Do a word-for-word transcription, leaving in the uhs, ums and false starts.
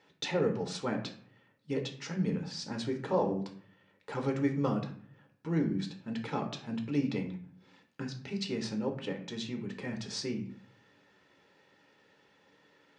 terrible sweat, yet tremulous as with cold, covered with mud, bruised and cut and bleeding, as piteous an object as you would care to see.